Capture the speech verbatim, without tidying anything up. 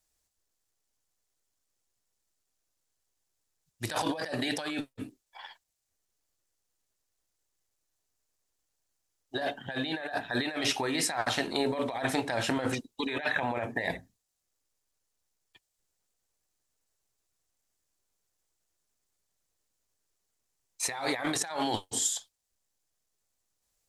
بتاخد وقت قد ايه طيب؟ لا خلينا، لا خلينا مش كويسه، عشان ايه برضو عارف انت، عشان ما فيش دكتور يرخم ولا بتاع. ساعه يا عم، ساعه ونص.